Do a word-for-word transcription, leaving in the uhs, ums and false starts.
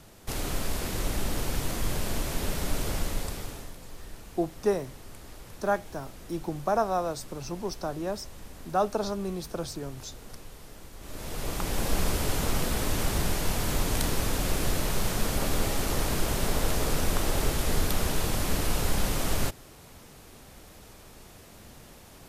Obté, tracta i compara dades pressupostàries d'altres administracions.